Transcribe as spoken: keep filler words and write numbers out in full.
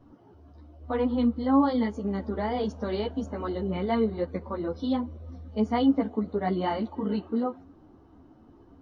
Por ejemplo, en la asignatura de Historia y Epistemología de la Bibliotecología, esa interculturalidad del currículo